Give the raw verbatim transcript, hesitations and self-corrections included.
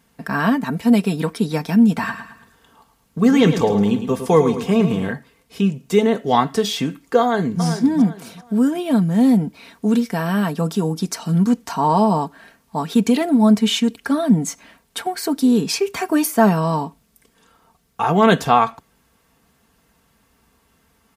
가 남편에게 이렇게 이야기합니다. William told me before we came here he didn't want to shoot guns. 음, 윌리엄은 우리가 여기 오기 전부터 어, he didn't want to shoot guns. 총 쏘기 싫다고 했어요. I want to talk.